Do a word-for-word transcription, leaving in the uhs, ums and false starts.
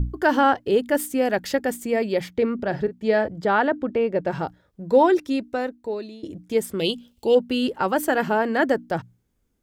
शुनकः एकस्य रक्षकस्य यष्टिं प्रहृत्य जालपुटे गतः, गोल् कीपर् कोली इत्यस्मै कोपि अवसरः न दत्तः।